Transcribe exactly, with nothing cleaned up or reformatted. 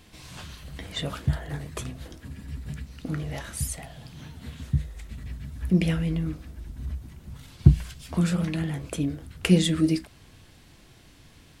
Journal intime, universel. Bienvenue au journal intime que je vous découvre.